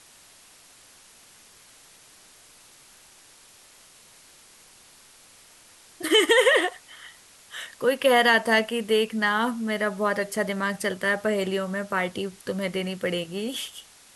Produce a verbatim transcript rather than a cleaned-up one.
कोई कह रहा था कि देखना, मेरा बहुत अच्छा दिमाग चलता है पहेलियों में, पार्टी तुम्हें देनी पड़ेगी।